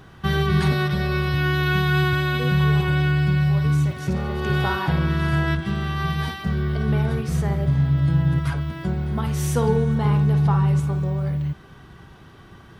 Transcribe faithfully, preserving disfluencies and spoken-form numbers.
forty-six to fifty-five. And Mary said, "My soul magnifies the Lord,